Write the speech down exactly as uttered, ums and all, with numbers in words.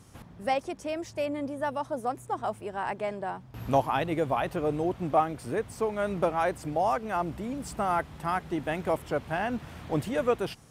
Welche Themen stehen in dieser Woche sonst noch auf Ihrer Agenda? Noch einige weitere Notenbank-Sitzungen. Bereits morgen am Dienstag tagt die Bank of Japan. Und hier wird es